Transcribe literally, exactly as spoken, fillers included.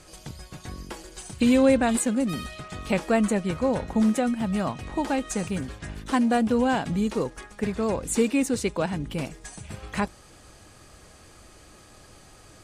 비오에이 방송은 객관적이고 공정하며 포괄적인 한반도와 미국 그리고 세계 소식과 함께